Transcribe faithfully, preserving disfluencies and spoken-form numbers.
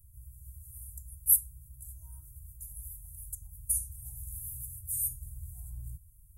It's plum with a bit of teal. It's super warm.